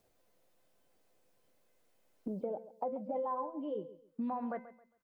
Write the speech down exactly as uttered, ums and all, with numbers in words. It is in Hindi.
जला, अच्छा जलाऊंगी मोमबत्ती।